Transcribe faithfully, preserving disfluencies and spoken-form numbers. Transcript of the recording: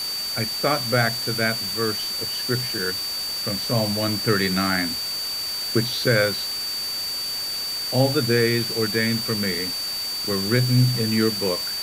I thought back to that verse of scripture from Psalm one thirty-nine, which says, all the days ordained for me were written in your book